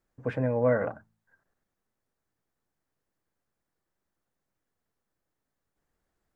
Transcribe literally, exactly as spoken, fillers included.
不是那个味儿了。